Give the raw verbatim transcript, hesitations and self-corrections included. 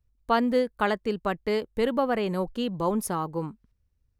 பந்து களத்தில் பட்டு பெறுபவரை நோக்கி பவுன்ஸ் ஆகும்.